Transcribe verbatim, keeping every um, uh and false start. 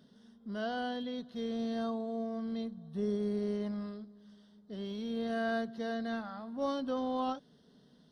مالك يوم الدين. إياك نعبد و